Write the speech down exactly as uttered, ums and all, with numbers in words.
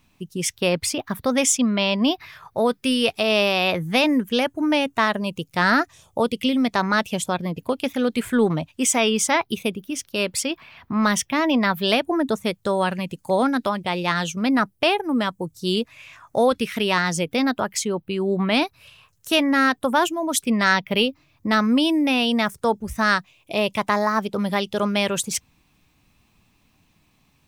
αρνητική σκέψη, αυτό δεν σημαίνει ότι ε, δεν βλέπουμε τα αρνητικά, ότι κλείνουμε τα μάτια στο αρνητικό και θελοτυφλούμε. Ίσα ίσα η θετική σκέψη μας κάνει να βλέπουμε το, θε, το αρνητικό, να το αγκαλιάζουμε, να παίρνουμε από εκεί ό,τι χρειάζεται, να το αξιοποιούμε και να το βάζουμε όμως στην άκρη, να μην ε, είναι αυτό που θα ε, καταλάβει το μεγαλύτερο μέρος της